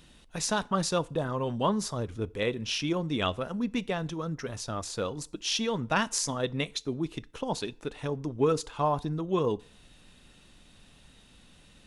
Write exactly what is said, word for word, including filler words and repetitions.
I sat myself down on one side of the bed and she on the other, and we began to undress ourselves, but she on that side next the wicked closet that held the worst heart in the world.